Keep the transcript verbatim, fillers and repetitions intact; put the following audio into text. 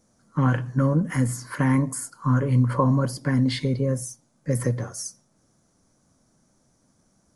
are known as Franks or in former Spanish areas, pesetas.